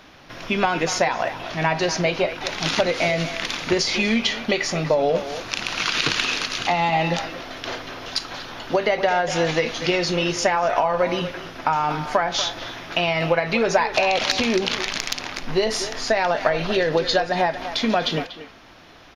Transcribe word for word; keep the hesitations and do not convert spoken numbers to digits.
humongous salad. And I just make it and put it in this huge mixing bowl. And what that does is it gives me salad already um, fresh. And what I do is I add to this salad right here, which doesn't have too much nutrients.